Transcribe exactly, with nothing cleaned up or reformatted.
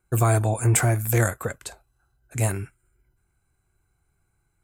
viable and try VeraCrypt. Again,